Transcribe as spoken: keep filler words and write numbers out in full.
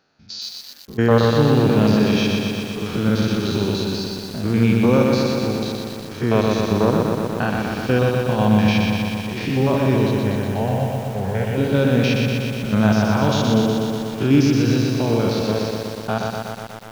We are a full organization with limited resources, and we need work support to fill us to grow and fulfill our mission. If you are able to get on or make a donation, no matter how small, please visit our website at